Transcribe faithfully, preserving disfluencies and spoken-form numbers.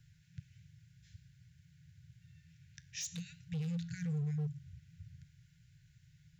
Что пьют коровы?